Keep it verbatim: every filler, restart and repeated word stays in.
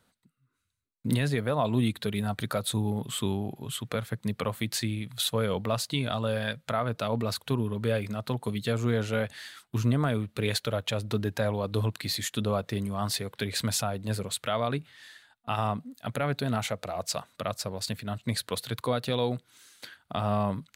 dnes je veľa ľudí, ktorí napríklad sú, sú, sú perfektní profíci v svojej oblasti, ale práve tá oblasť, ktorú robia, ich natoľko vyťažuje, že už nemajú priestor a čas do detailu a do hĺbky si študovať tie nuancy, o ktorých sme sa aj dnes rozprávali. A, a práve to je naša práca. Práca vlastne finančných sprostredkovateľov. A